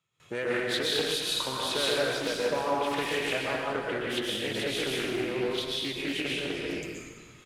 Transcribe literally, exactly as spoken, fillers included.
There exists concerns that large fish cannot produce necessary yields efficiently.